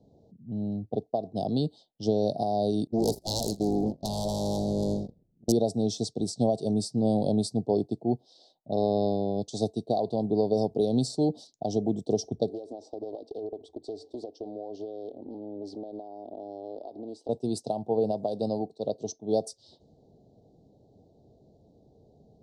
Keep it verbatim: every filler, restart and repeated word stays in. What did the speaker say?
pred pár dňami, že aj ú es á idú výraznejšie sprísňovať emisnú, emisnú politiku, čo sa týka automobilového priemyslu a že budú trošku tak viac nasledovať európsku cestu, za čo môže zmena administratívy z Trumpovej na Bidenovú, ktorá trošku viac